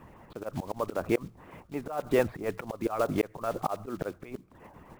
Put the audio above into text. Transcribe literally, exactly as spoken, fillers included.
Mohammed Rahim, Nisar James ஏற்றுமதியாளர் இயக்குனர் Abdul rugby,